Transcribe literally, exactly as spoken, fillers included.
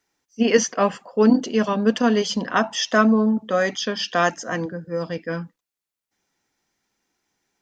Sie ist aufgrund ihrer mütterlichen Abstammung deutsche Staatsangehörige.